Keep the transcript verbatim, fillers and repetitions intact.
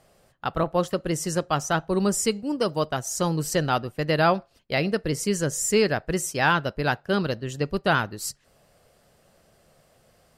A proposta precisa passar por uma segunda votação no Senado Federal e ainda precisa ser apreciada pela Câmara dos Deputados.